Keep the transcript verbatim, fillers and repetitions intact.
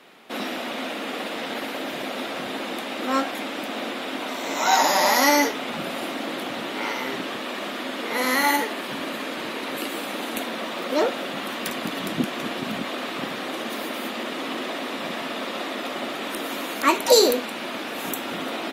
Bak. Ne? Hadi.